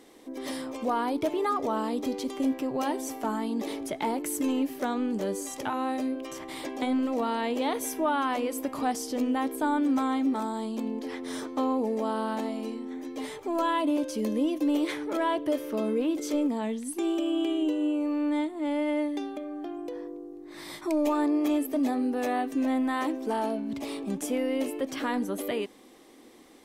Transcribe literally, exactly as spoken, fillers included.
Why, W not why, did you think it was fine to X me from the start? And why, yes, why, is the question that's on my mind. Oh, why? Why did you leave me right before reaching our zenith? One is the number of men I've loved, and two is the times I'll say it.